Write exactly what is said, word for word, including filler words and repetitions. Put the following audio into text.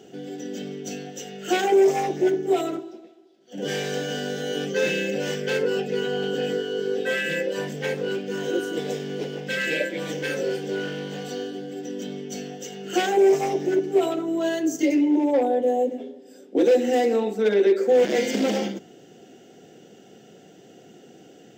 On Wednesday morning with a hangover, the cortex.